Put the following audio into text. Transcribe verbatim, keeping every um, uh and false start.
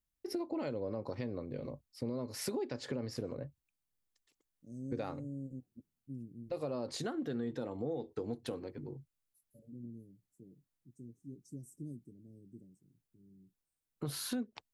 いつが来ないのがなんか変なんだよな。そのなんかすごい立ちくらみするのね。普段。うんうん、だから、血なんて抜いたらもうって思っちゃうんだけど。俺もね、そう。うちの血が少ないっていうの前出たんですよね。うん、すっ